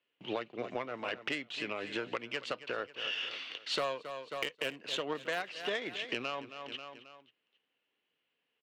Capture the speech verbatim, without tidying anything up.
like one of my peeps, you know, just when he gets up there. So, and so we're backstage, you know.